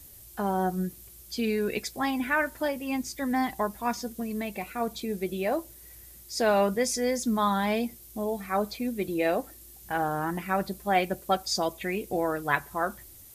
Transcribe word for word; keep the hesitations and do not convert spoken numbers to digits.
um, to explain how to play the instrument or possibly make a how-to video. So this is my little how-to video uh, on how to play the plucked psaltery or lap harp.